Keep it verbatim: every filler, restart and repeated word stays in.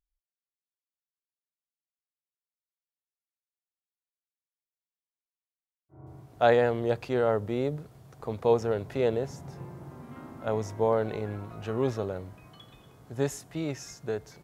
I am Yakir Arbib, composer and pianist. I was born in Jerusalem. This piece that